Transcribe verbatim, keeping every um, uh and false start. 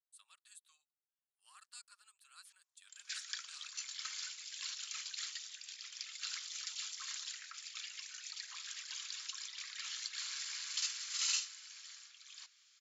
సమర్థిస్తూ వార్తా కథనం రాసిన జర్నలిస్టుల మీద